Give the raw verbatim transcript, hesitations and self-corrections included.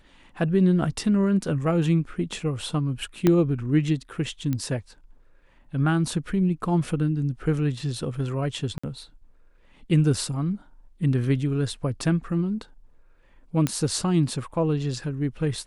had been an itinerant and rousing preacher of some obscure but rigid Christian sect, a man supremely confident in the privileges of his righteousness. In the Son, individualist by temperament, once the science of colleges had replaced